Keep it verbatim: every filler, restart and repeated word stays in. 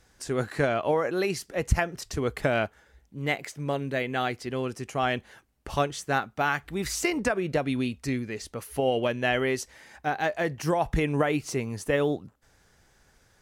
to occur, or at least attempt to occur next Monday night in order to try and punch that back. We've seen W W E do this before when there is a, a drop in ratings. They'll